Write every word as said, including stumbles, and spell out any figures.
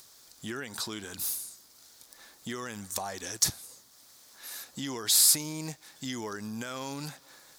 You're included. You're invited. You are seen. You are known.